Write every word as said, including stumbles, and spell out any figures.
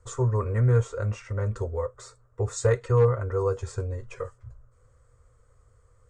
He also wrote numerous instrumental works, both secular and religious in nature.